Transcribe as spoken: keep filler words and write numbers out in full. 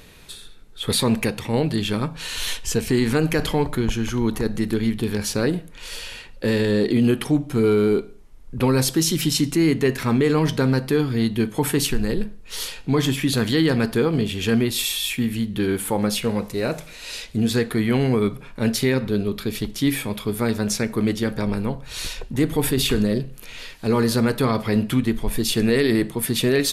soixante-quatre ans déjà. Ça fait vingt-quatre ans que je joue au Théâtre des Deux Rives de Versailles. Euh, une troupe euh, dont la spécificité est d'être un mélange d'amateurs et de professionnels. Moi, je suis un vieil amateur, mais j'ai jamais suivi de formation en théâtre. Et nous accueillons euh, un tiers de notre effectif, entre vingt et vingt-cinq comédiens permanents, des professionnels. Alors, les amateurs apprennent tout des professionnels, et les professionnels